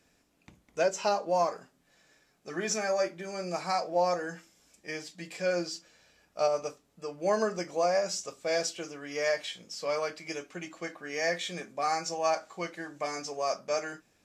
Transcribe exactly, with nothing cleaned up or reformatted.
That's hot water. The reason I like doing the hot water is because uh, the, the warmer the glass, the faster the reaction. So I like to get a pretty quick reaction. It bonds a lot quicker, bonds a lot better.